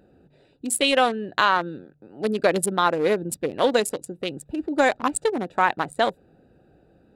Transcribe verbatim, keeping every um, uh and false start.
You see it on um, when you go to Zomato, Urban Spoon, all those sorts of things. People go, I still want to try it myself.